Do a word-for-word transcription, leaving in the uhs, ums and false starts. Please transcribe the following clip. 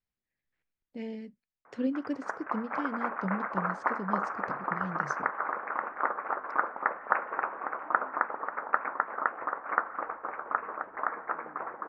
で、鶏肉で作ってみたいなと思ったんですけど、まだ作ったことないんですよ。